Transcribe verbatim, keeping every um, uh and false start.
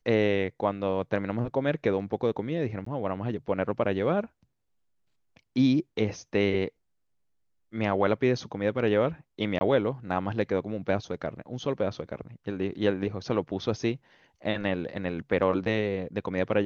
Eh, cuando terminamos de comer, quedó un poco de comida y dijimos, "Ah, bueno, vamos a lle- ponerlo para llevar". Y este, mi abuela pide su comida para llevar y mi abuelo nada más le quedó como un pedazo de carne, un solo pedazo de carne. Y él, di- y él dijo, se lo puso así en el, en el perol de, de comida para